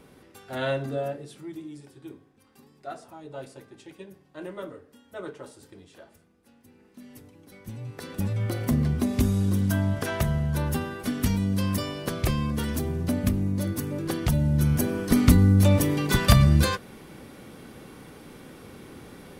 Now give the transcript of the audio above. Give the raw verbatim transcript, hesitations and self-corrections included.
And uh, it's really easy to do. That's how I dissect the chicken. And remember, never trust a skinny chef.